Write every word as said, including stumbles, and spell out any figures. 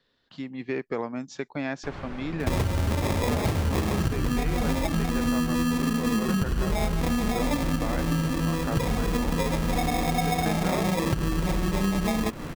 que me vê, pelo menos você conhece a família. Você veio, a gente ainda estava curvo, agora já acabou de uma casa maior. Você precisava.